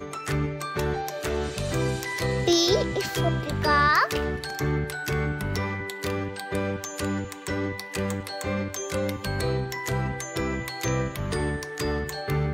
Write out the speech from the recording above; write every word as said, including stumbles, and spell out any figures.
P is for peacock.